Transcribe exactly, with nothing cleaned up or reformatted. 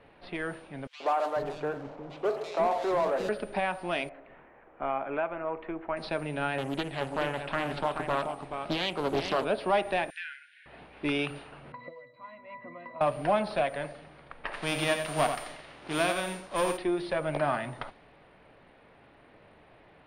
here in the bottom register. Whoops, it's all through already. Here's the path link, uh, eleven oh two point seven nine, and we didn't have quite enough time to talk about the angle of this. So let's write that down. The for a time increment of one second, we get what? eleven oh two seven nine.